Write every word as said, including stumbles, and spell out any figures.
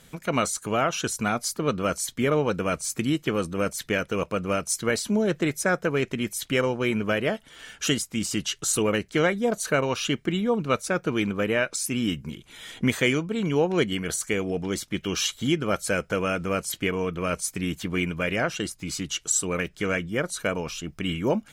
Москва, шестнадцатого, двадцать первого, двадцать третьего, с двадцать пятого по двадцать восьмое, тридцатого и тридцать первого января шесть тысяч сорок килогерц, хороший прием, двадцатого января средний. Михаил Бринев, Владимирская область, Петушки, двадцатого, двадцать первого, двадцать третьего января шесть тысяч сорок килогерц, хороший прием,